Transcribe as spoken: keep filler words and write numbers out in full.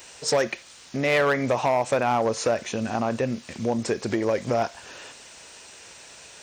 It's like nearing the half an hour section, and I didn't want it to be like that.